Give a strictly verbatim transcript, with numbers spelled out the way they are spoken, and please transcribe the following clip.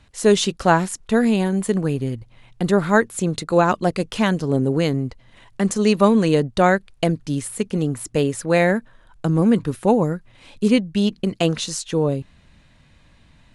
So she clasped her hands and waited, and her heart seemed to go out like a candle in the wind, and to leave only a dark, empty, sickening space where, a moment before, it had beat in anxious joy.